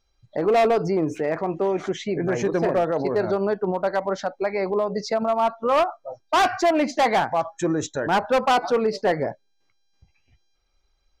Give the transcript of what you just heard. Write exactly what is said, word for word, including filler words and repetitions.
এগুলো হলো জিন্স, এখন তো একটু শীত, শীতের জন্য একটু মোটা কাপড়ের শার্ট লাগে, এগুলো দিচ্ছি আমরা মাত্র পাঁচচল্লিশ টাকা। পাঁচচল্লিশ টাকা, মাত্র পাঁচচল্লিশ টাকা।